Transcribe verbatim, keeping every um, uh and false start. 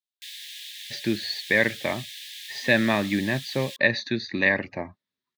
Estus sperta, se maljuneco estus lerta.